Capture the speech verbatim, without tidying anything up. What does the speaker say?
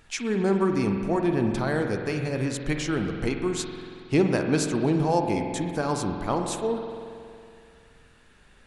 Do you remember the imported entire that they had his picture in the papers? Him that Mister Windhall gave two thousand pounds for?